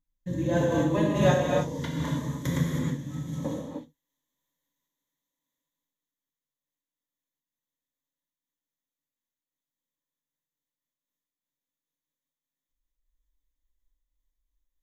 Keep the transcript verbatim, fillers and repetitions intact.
día, buen día.